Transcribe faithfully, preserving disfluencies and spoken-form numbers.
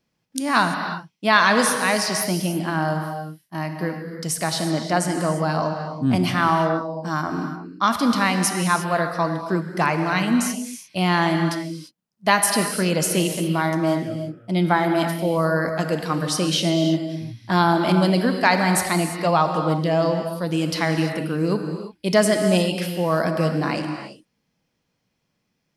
Yeah. Yeah. I was, I was just thinking of a group discussion that doesn't go well mm. and how, um, oftentimes we have what are called group guidelines, and that's to create a safe environment, an environment for a good conversation. Um, and when the group guidelines kind of go out the window for the entirety of the group, it doesn't make for a good night.